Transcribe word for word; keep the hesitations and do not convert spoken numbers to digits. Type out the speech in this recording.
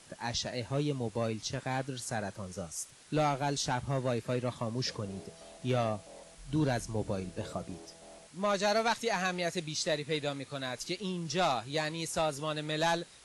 اشعه های موبایل چقدر سرطانزاست. لااقل شبها وای فای را خاموش کنید یا دور از موبایل بخوابید. ماجرا وقتی اهمیت بیشتری پیدا می کند که اینجا یعنی سازمان ملل